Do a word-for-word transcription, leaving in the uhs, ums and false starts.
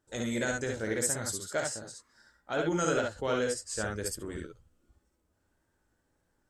emigrantes regresan a sus casas, algunas de las cuales se han destruido.